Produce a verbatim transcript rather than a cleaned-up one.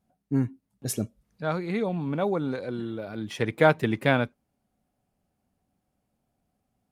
امم اسلم. هي من اول الشركات اللي كانت